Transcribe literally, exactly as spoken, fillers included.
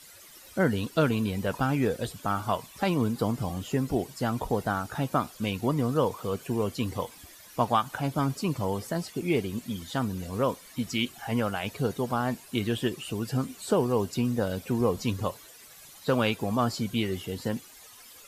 二零二零年的八月二十八号，蔡英文总统宣布将扩大开放美国牛肉和猪肉进口，包括开放进口三十个月龄以上的牛肉，以及含有莱克多巴胺，也就是俗称瘦肉精的猪肉进口。身为国贸系毕业的学生，